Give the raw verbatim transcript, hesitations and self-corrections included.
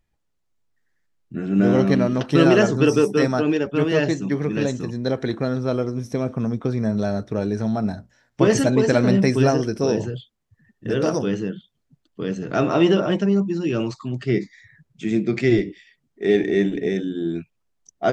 No es Yo creo que no, una... no Pero quieren mira hablar eso, de un pero, pero, pero, sistema. pero mira, pero Yo mira creo que, esto, yo creo que mira la esto. intención de la película no es hablar de un sistema económico, sino de la naturaleza humana, Puede porque ser, están puede ser literalmente también, puede ser, aislados de puede ser. todo, De de verdad, todo. puede ser, puede ser. A, a mí, a mí también lo pienso, digamos, como que yo siento que el, el, el...